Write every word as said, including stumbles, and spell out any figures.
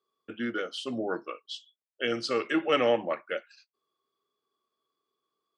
do that, some more of those. And so it went on like that.